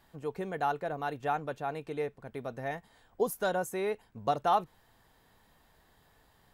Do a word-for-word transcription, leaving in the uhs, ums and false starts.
जोखिम में डालकर हमारी जान बचाने के लिए कटिबद्ध हैं, उस तरह से बर्ताव